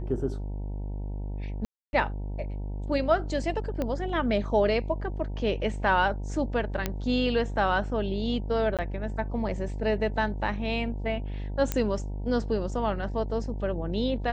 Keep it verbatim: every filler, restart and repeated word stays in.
¿Qué es eso? Mira, eh, fuimos, yo siento que fuimos en la mejor época porque estaba súper tranquilo, estaba solito, de verdad que no está como ese estrés de tanta gente. Nos fuimos, nos pudimos tomar unas fotos súper bonitas.